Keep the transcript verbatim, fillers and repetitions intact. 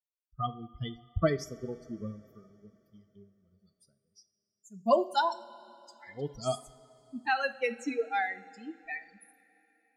probably pay, priced a little too low for what it can do and what his upside is. So bolt up. Bolt up. Now let's get to our defense.